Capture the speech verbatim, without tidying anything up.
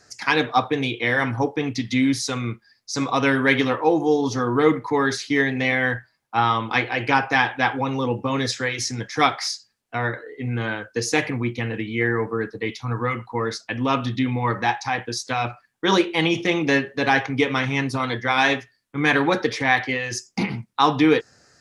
It's kind of up in the air. I'm hoping to do some some other regular ovals or a road course here and there. Um, I, I got that that one little bonus race in the trucks or in the, the second weekend of the year over at the Daytona Road Course. I'd love to do more of that type of stuff. Really anything that, that I can get my hands on to drive, no matter what the track is, I'll do it.